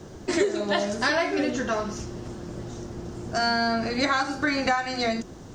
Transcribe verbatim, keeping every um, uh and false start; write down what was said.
I like miniature dogs. Um, if your house is burning down and you're